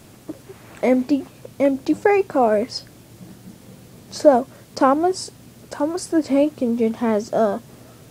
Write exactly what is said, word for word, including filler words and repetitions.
empty empty freight cars. So Thomas Thomas the Tank Engine has a